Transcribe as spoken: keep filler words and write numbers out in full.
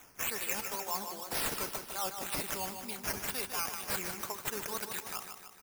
是联合王国四个主要地区中面积最大以及人口最多的地方。